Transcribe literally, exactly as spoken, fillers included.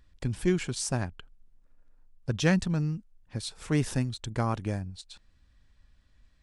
Confucius said, "A gentleman has three things to guard against: